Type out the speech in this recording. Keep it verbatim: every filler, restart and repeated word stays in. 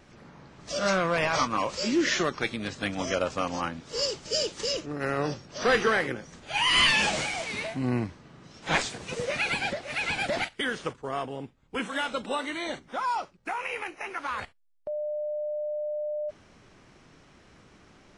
Uh, Ray, I don't know. Are you sure clicking this thing will get us online? Well, try dragging it. Hmm. Faster. Here's the problem. We forgot to plug it in. Oh, don't even think about it.